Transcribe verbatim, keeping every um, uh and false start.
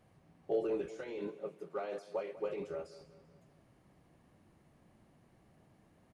holding the train of the bride's white wedding dress.